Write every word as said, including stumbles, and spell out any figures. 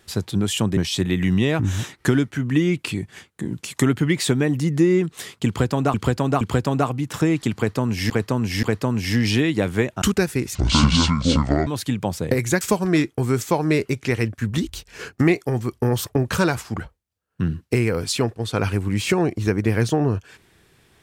cette notion de chez les Lumières, mmh. que le public, que, que le public se mêle d'idées, qu'il prétende, qu'il prétende, qu'il prétende arbitrer, qu'il prétende, ju, prétende, ju, prétende juger. Il y avait un... Tout à fait. C'est, c'est vraiment ce qu'il pensait. Exact. Former, on veut former, éclairer le public, mais on veut, on, on craint la foule. Mmh. Et euh, si on pense à la Révolution, ils avaient des raisons.